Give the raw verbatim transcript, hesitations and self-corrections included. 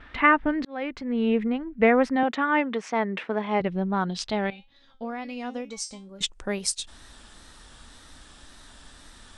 It happened late in the evening. There was no time to send for the head of the monastery or any other distinguished priest.